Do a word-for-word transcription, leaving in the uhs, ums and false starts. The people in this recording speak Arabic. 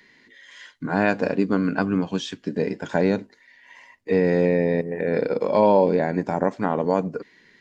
معايا تقريبا من قبل ما اخش ابتدائي، تخيل. اه آه، يعني اتعرفنا على بعض